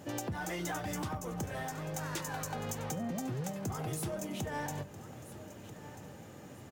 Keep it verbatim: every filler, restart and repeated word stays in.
Nami nami wabutre. Mami so mi share.